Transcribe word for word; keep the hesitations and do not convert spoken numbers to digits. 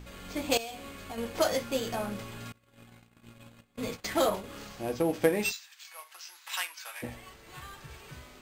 to here, and we put the seat on. And it's cool. Now it's all finished. Just got to put some paint on it.